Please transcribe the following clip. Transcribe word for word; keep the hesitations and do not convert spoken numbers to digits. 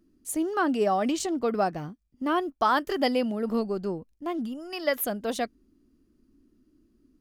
ಸಿನ್ಮಾಗೆ audition ಕೊಡ್ವಾಗ ನಾನ್ ಪಾತ್ರದಲ್ಲೇ ಮುಳ್ಗ್‌ಹೋಗೋದು ನಂಗ್ ಇನ್ನಿಲ್ಲದ್ ಸಂತೋಷ ಕೊಡ್ತು.